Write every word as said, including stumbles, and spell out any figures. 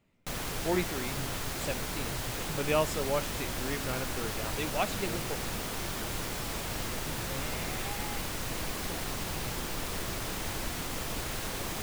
forty-three seventeen. But they also Washington State three of nine on third down. They Washington with four.